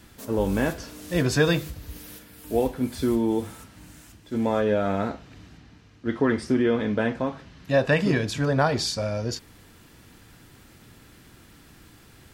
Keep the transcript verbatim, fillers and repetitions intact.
Hello, Matt. Hey, Vasily. Welcome to to my uh, recording studio in Bangkok. Yeah, thank you. It's really nice. Uh, this